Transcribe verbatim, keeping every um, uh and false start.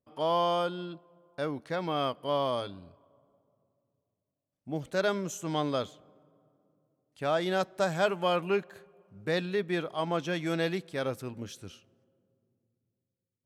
قال ev kema قال. Muhterem Müslümanlar, kainatta her varlık belli bir amaca yönelik yaratılmıştır.